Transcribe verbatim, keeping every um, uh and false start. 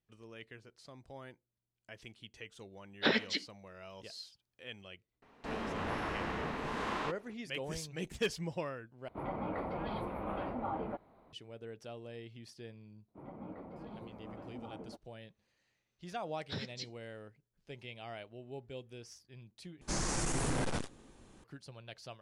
to the Lakers at some point. I think he takes a one-year deal somewhere else yeah. and like wherever he's make going, this, make this more. Right. Whether it's L A, Houston, I mean even Cleveland at this point, he's not walking in anywhere thinking, all right, well we'll build this in two, recruit someone next summer.